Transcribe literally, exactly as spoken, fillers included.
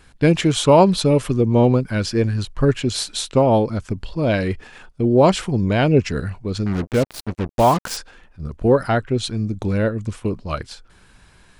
Densher saw himself for the moment as in his purchased stall at the play. The watchful manager was in the depths of the box, and the poor actress in the glare of the footlights.